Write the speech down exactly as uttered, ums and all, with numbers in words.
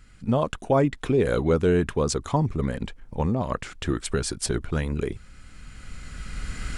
not quite clear whether it was a compliment or not to express it so plainly.